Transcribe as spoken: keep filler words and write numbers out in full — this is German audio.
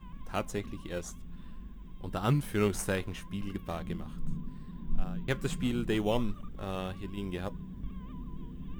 tatsächlich erst unter Anführungszeichen spielbar gemacht. Äh, ich habe das Spiel Day One äh, hier liegen gehabt